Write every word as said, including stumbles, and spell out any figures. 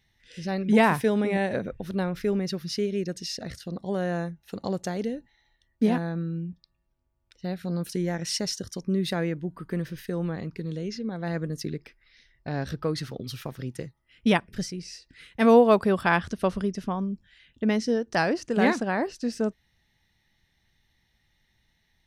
Er zijn boekverfilmingen, ja. of het nou een film is of een serie, dat is echt van alle, van alle tijden. Ja. Um, hè, vanaf de jaren zestig tot nu zou je boeken kunnen verfilmen en kunnen lezen. Maar wij hebben natuurlijk uh, gekozen voor onze favorieten. Ja, precies. En we horen ook heel graag de favorieten van de mensen thuis, de luisteraars. Ja. Dus dat...